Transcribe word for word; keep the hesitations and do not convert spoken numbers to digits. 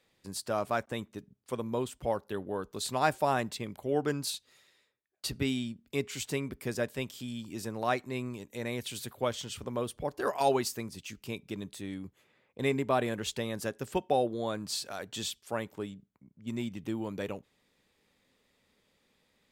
and stuff, I think that for the most part they're worthless. And I find Tim Corbin's to be interesting because I think he is enlightening and, and answers the questions for the most part. There are always things that you can't get into, and anybody understands that. The football ones, uh, just frankly, you need to do them. They don't